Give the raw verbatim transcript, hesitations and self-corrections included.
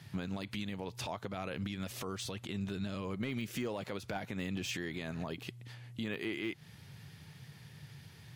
and like being able to talk about it and being the first like in the know, it made me feel like I was back in the industry again. Like, you know, it, it